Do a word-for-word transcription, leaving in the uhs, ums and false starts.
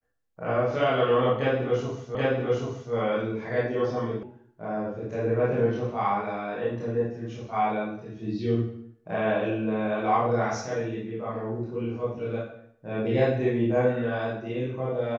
آه، فعلا، وانا بجد بشوف بجد بشوف آه، الحاجات دي مثلا بت- آه، في التدريبات اللي بنشوفها على الانترنت، اللي بنشوفها على التلفزيون، آه، ال- العرض العسكري اللي بيبقى موجود كل فترة ده، آه، بجد بيبان قد ايه القادة